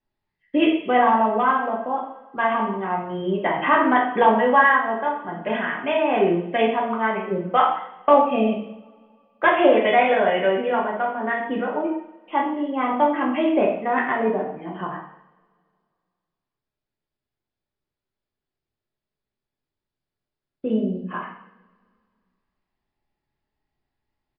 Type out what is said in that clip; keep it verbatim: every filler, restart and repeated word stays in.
ที่เวลาเราว่างเราก็มาทำงานนี้แต่ถ้ามันเราไม่ว่างเราต้องเหมือนไปหาแม่หรือไปทำงานอย่างอื่นก็โอเคก็เทไปได้เลยโดยที่เราไม่ต้องมานั่งคิดว่าอุ๊ยฉันมีงานต้องทำให้เสร็จนะอะไรแบบเนี้ยค่ะจริงค่ะ